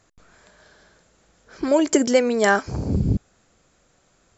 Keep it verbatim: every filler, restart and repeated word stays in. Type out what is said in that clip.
мультик для меня